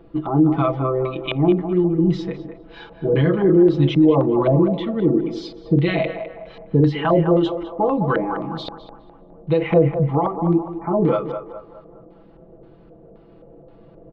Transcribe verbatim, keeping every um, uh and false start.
uncovering, and releasing whatever it is that you are ready to release today that has held those programs that have brought you out of